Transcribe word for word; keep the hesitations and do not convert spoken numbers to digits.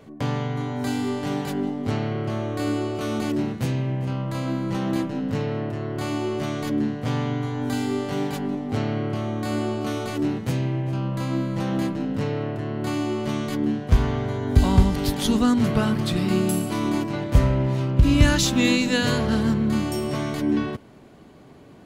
Odczuwam bardziej jaśniej dam.